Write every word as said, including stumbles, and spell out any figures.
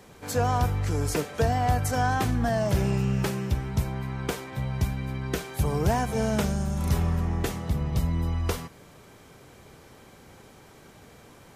Talk is a better made forever.